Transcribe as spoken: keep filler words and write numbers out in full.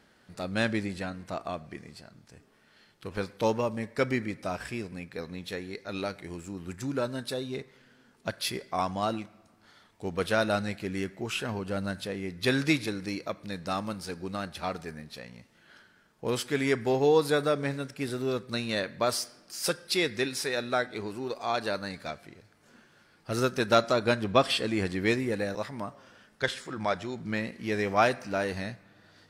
मैं भी नहीं जानता, आप भी नहीं जानते। तो फिर तौबा में कभी भी ताख़ीर नहीं करनी चाहिए, अल्लाह के हुजूर रुजू लाना चाहिए, अच्छे आमाल को बचा लाने के लिए कोशिश हो जाना चाहिए, जल्दी जल्दी अपने दामन से गुनाह झाड़ देने चाहिए। और उसके लिए बहुत ज़्यादा मेहनत की ज़रूरत नहीं है, बस सच्चे दिल से अल्लाह के हुजूर आ जाना ही काफ़ी है। हज़रत दाता गंज बख्श अली हजवेरी अलैहि रहमा कश्फुल माजूब में ये रिवायत लाए हैं